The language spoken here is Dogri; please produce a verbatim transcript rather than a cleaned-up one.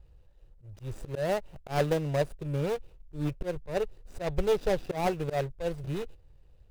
जिसलै एलन मस्क ने ट्विटर पर सभनें शा शैल डेवलपर्स गी